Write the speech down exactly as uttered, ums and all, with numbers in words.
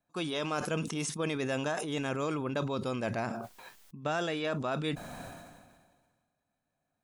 ఏమాత్రం తీసిపోని విధంగా ఈయన రోల్ ఉండబోతోందట. బాలయ్య, బాబీ